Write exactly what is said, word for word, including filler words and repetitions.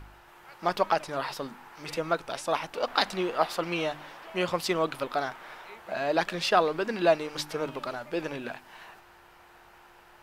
ما توقعت اني راح احصل مئتين مقطع الصراحه، توقعت اني احصل مية مية وخمسين واوقف القناه، آه لكن ان شاء الله باذن الله اني مستمر بالقناه باذن الله.